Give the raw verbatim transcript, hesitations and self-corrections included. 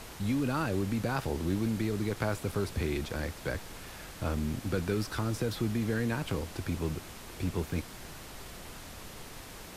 you and I would be baffled. We wouldn't be able to get past the first page, I expect. Um, but those concepts would be very natural to people, people think.